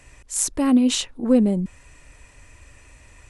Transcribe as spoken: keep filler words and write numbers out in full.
Spanish women.